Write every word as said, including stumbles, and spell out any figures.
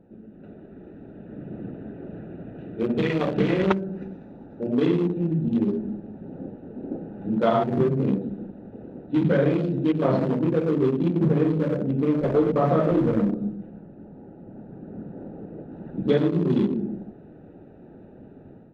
Eu tenho apenas o mesmo dia, um carro de dois meses. Diferente de quem passou uma vida toda aqui, diferente de quem acabou de passar dois anos. E quero dizer,